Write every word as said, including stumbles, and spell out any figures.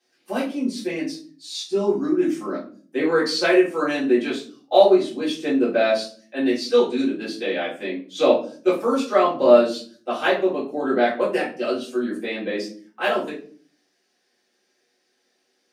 Vikings fans still rooted for him. They were excited for him. They just always wished him the best, and they still do to this day, I think. So the first round buzz, the hype of a quarterback, what that does for your fan base, I don't think